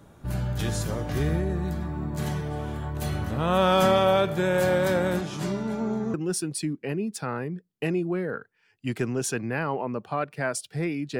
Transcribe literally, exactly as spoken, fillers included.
de saber nada é justo. You can listen to anytime, anywhere. You can listen now on the podcast page